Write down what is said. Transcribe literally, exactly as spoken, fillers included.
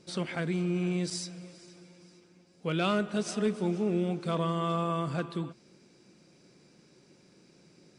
حريص ولا تصرفه كراهتك